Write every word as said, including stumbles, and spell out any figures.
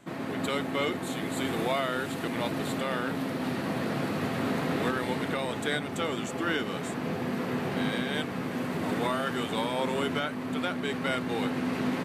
We tugboats. You can see the wires coming off the stern. We're in what we call a tandem tow. There's three of us. And our wire goes all the way back to that big bad boy.